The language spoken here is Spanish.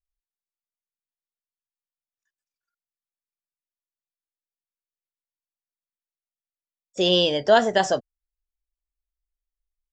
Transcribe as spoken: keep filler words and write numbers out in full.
Sí, de todas estas opciones.